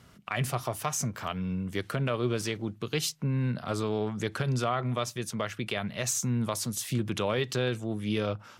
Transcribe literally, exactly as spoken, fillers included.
einfacher fassen kann. Wir können darüber sehr gut berichten. Also wir können sagen, was wir zum Beispiel gern essen, was uns viel bedeutet, wo wir